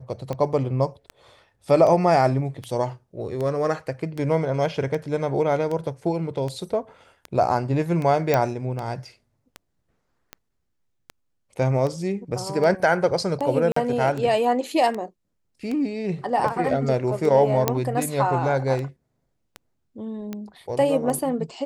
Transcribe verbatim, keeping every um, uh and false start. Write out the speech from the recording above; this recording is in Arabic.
تتقبل النقد. فلا هم هيعلموك بصراحه، و- وانا وانا احتكيت بنوع من انواع الشركات اللي انا بقول عليها برضك فوق المتوسطه، لا عند ليفل معين بيعلمونا عادي. فاهم قصدي؟ بس تبقى انت اه. عندك اصلا القابليه طيب انك يعني تتعلم. يعني في امل. في لا في عندي امل، وفي القابلية، يعني عمر، ممكن والدنيا كلها اصحى. جاي. مم. طيب والله. مثلا